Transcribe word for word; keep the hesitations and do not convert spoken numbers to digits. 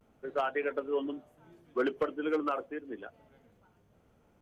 ആദ്യഘട്ടത്തിലൊന്നും വെളിപ്പെടുത്തലുകൾ നടത്തിയിരുന്നില്ല.